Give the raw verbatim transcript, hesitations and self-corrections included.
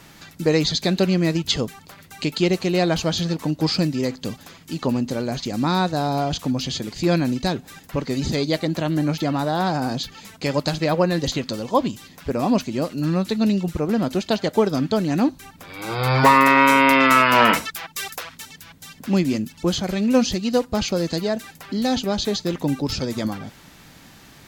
Veréis, es que Antonio me ha dicho que quiere que lea las bases del concurso en directo y cómo entran las llamadas, cómo se seleccionan y tal, porque dice ella que entran menos llamadas que gotas de agua en el desierto del Gobi. Pero vamos, que yo no tengo ningún problema. ¿Tú estás de acuerdo, Antonia, no? Muy bien, pues a renglón seguido paso a detallar las bases del concurso de llamada.